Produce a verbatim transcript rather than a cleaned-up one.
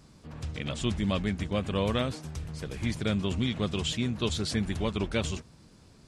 En las últimas veinticuatro horas se registran dos mil cuatrocientos sesenta y cuatro casos